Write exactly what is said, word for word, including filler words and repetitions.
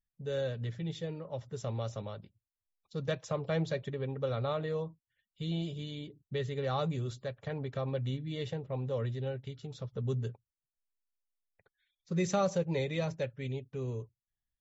the definition of the Samma Samadhi. So that sometimes actually Venerable Analayo, he, he basically argues that can become a deviation from the original teachings of the Buddha. So these are certain areas that we need to